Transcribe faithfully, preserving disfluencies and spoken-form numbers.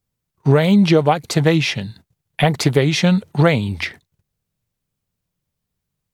Range of activation. Activation range.